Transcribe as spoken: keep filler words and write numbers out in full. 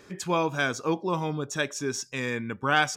Big twelve has Oklahoma, Texas, and Nebraska.